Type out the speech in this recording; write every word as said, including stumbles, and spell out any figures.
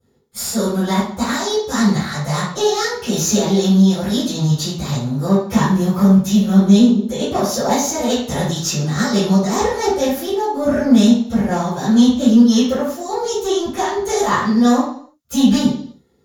Sono la taipanada e anche se alle mie origini ci tengo, cambio continuamente. Posso essere tradizionale, moderna e perfino gourmet. Provami e i miei profumi ti incanteranno. T B